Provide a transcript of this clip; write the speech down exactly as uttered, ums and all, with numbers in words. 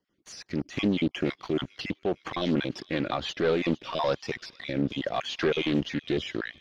continue to include people prominent in Australian politics and the Australian judiciary.